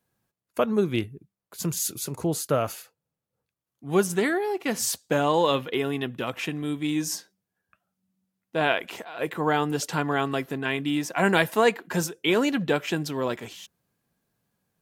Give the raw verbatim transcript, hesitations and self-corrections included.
Fun movie. Some some cool stuff. Was there like a spell of alien abduction movies that like around this time around like the nineties? I don't know. I feel like because alien abductions were like a